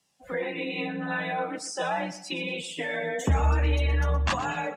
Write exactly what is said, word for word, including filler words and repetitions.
Pretty in my oversized t-shirt, shawty in all black.